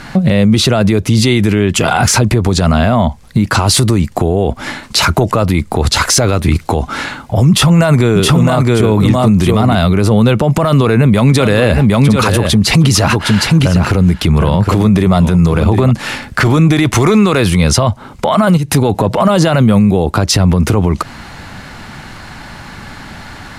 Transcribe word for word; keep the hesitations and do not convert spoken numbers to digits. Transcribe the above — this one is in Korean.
엠비씨 라디오 디제이들을 쫙 살펴보잖아요. 이 가수도 있고 작곡가도 있고 작사가도 있고 엄청난 그 엄청난 음악 쪽 일꾼들이 많아요. 그래서 오늘 뻔뻔한 노래는 명절에, 명절에 좀 가족 좀 챙기자, 가족 좀 챙기자 그런 느낌으로 그분들이 만든 노래 혹은 그분들이 부른 노래 중에서 뻔한 히트곡과 뻔하지 않은 명곡 같이 한번 들어볼까요?